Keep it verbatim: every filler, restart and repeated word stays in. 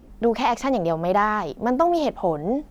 ดูแค่แอคชั่นอย่างเดียวไม่ได้มันต้องมีเหตุผล